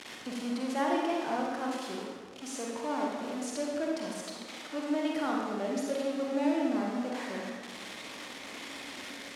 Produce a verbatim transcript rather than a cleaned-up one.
If you do that again, I'll cut you, he said quietly and still protesting, with many compliments that he would marry none but her.